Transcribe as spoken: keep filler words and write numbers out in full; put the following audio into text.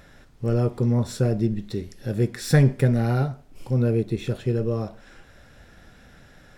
Voilà comment ça a débuté, avec cinq canards qu'on avait été chercher là-bas